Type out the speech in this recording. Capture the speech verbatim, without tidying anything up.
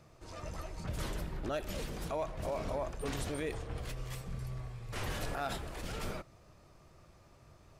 Nein. Aua, aua, aua. Und es mir weh. Ah.